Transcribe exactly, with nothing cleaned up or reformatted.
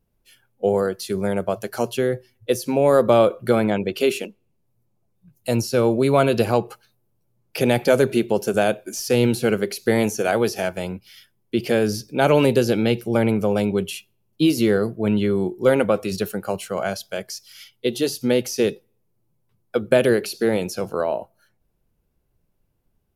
or to learn about the culture. It's more about going on vacation. And so we wanted to help connect other people to that same sort of experience that I was having, because not only does it make learning the language easier when you learn about these different cultural aspects, it just makes it a better experience overall.